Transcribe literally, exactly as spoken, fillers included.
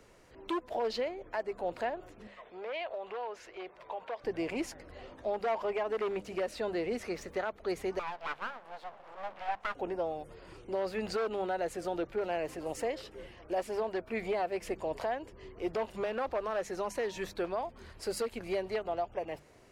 Tout projet a des contraintes, mais on doit aussi, et comporte des risques. On doit regarder les mitigations des risques, et cetera pour essayer d'aller avant. On est dans, dans une zone où on a la saison de pluie, on a la saison sèche. La saison de pluie vient avec ses contraintes. Et donc maintenant, pendant la saison sèche, justement, c'est ce qu'ils viennent dire dans leur planète.